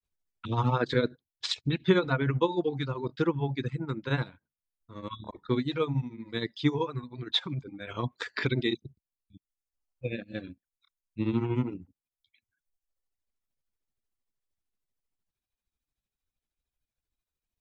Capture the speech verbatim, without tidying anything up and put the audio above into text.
아 제가 밀푀유 나베를 먹어보기도 하고 들어보기도 했는데 어 그 이름의 기원은 오늘 처음 듣네요. 그 그런 게 있 예예. 음.